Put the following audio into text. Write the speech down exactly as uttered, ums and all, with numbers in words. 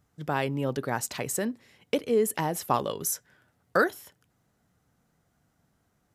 by Neil deGrasse Tyson. It is as follows: Earth,